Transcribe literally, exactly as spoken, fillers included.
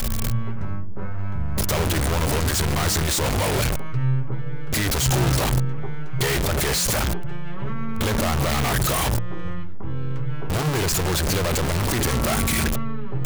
Talutin huonovointisen naiseni sohvalle. Kiitos kulta. Eipä kestä. Lepään vähän aikaa. Mun mielestä voisit levätä vähän pitempäänkin.